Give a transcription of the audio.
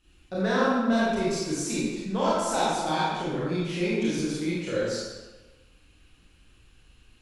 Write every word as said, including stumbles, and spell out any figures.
A man meditates deceit, not satisfaction, where he changes his features.